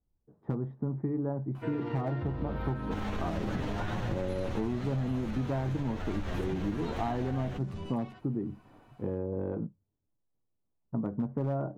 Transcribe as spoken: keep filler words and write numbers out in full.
çalıştığım freelance işi tarif etmek çok zor. Ee, o yüzden hani bir derdim olsa işle ilgili. Ailem artık mantıklı değil. Ee, bak mesela